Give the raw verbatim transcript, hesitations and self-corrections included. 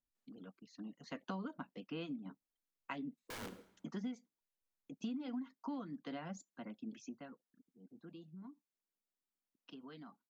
de lo que son, o sea, todo es más pequeño. Hay, entonces, tiene algunas contras para quien visita de turismo, que bueno,